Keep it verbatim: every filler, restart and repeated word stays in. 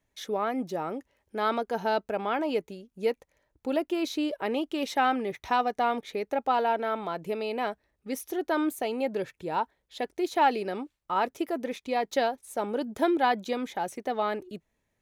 ष़्वान् ज़ाङ्ग् नामकः प्रमाणयति यत् पुलकेशी अनेकेषां निष्ठावतां क्षेत्रपालानां माध्यमेन विस्तृतं सैन्यदृष्ट्या शक्तिशालिनं, आर्थिकदृष्ट्या च समृद्धं राज्यं शासितवान् इति।